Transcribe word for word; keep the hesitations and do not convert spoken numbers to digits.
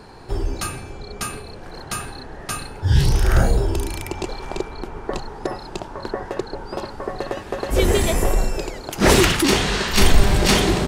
준비됐어.